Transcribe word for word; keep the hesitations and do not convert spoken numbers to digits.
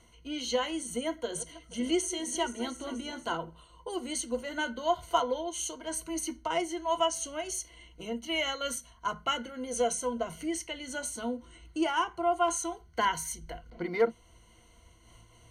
e já isentas de licenciamento ambiental. O vice-governador falou sobre as principais inovações, entre elas a padronização da fiscalização e a aprovação tácita. Primeiro,